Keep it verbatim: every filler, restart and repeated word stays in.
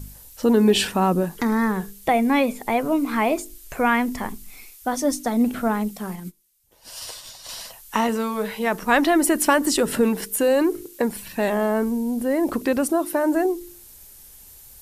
So eine Mischfarbe. Ah, dein neues Album heißt Primetime. Was ist deine Primetime? Also, ja, Primetime ist jetzt zwanzig Uhr fünfzehn im Fernsehen. Guckt ihr das noch, Fernsehen?